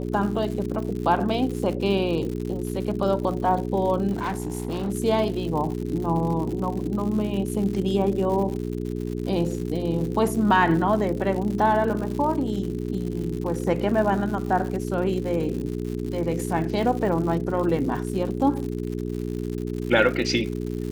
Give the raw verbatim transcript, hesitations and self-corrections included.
tanto de qué preocuparme. Sé que, sé que puedo contar con asistencia y digo, no, no, no me sentiría yo este, pues mal, ¿no? De preguntar a lo mejor y, y pues sé que me van a notar que soy de, del extranjero, pero no hay problema, ¿cierto? Claro que sí.